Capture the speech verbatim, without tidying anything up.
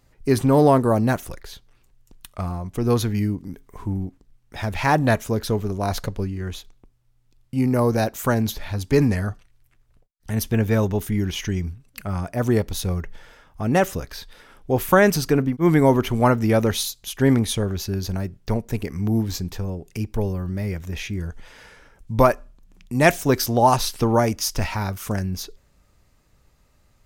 is no longer on Netflix. Um, for those of you who have had Netflix over the last couple of years, you know that Friends has been there, and it's been available for you to stream uh, every episode on Netflix. Well, Friends is going to be moving over to one of the other s- streaming services, and I don't think it moves until April or May of this year. But Netflix lost the rights to have Friends